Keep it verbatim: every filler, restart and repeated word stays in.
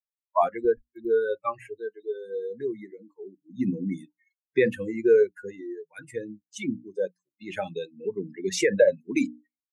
把这个这个当时的这个六亿人口、五亿农民变成一个可以完全禁锢在土地上的某种这个现代奴隶，